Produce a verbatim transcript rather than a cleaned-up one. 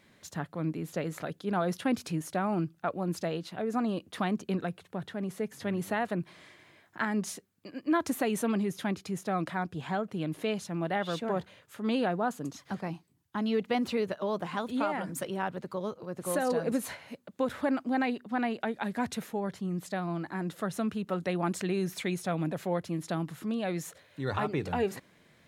to tack one these days. Like, you know, I was twenty-two stone at one stage. I was only twenty, in like, what, twenty-six, twenty-seven. And not to say someone who's twenty-two stone can't be healthy and fit and whatever, sure. but for me, I wasn't. Okay. And you had been through the, all the health problems yeah. that you had with the goal, with the gallstones. So it was, but when when I when I, I, I got to fourteen stone, and for some people they want to lose three stone when they're fourteen stone, but for me I was. You were happy I, then. I was,